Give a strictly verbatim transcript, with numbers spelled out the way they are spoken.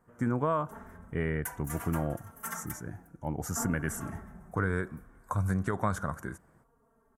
っていうのが、えー、っと僕のそうですね、あのおすすめですね。これ完全に共感しかなくてです。